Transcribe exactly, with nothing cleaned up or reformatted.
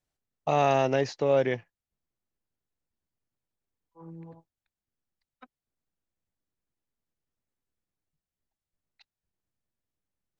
Ah, na história.